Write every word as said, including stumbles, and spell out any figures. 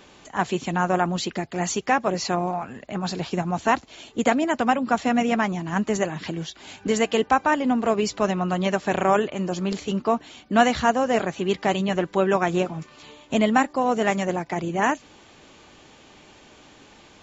aficionado a la música clásica, por eso hemos elegido a Mozart, y también a tomar un café a media mañana, antes del Ángelus. Desde que el Papa le nombró obispo de Mondoñedo Ferrol en dos mil cinco, no ha dejado de recibir cariño del pueblo gallego. En el marco del Año de la Caridad,